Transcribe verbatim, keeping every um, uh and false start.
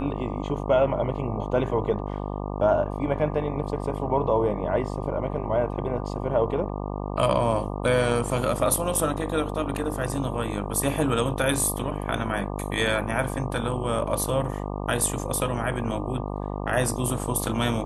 يشوف بقى اماكن مختلفه وكده. ففي مكان تاني نفسك تسافره برضه، او يعني عايز تسافر اماكن معينه تحب انك تسافرها او كده؟ اه اه آه، ف- في اسوان والاقصر انا كده كده رحتها قبل كده، فعايزين نغير. بس هي حلوه لو انت عايز تروح انا معاك. يعني عارف انت اللي هو اثار، عايز تشوف اثار ومعابد موجود، عايز جزر في وسط المايه